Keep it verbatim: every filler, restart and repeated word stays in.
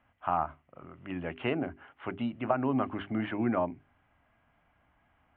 har øh, ville erkende, fordi det var noget, man kunne smyge sig udenom.